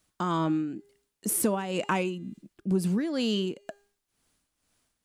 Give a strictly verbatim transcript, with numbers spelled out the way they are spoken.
Um, so I, I was really